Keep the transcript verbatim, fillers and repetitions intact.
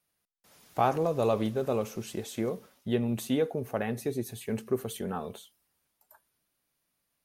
Parla de la vida de l'associació i anuncia conferències i sessions professionals.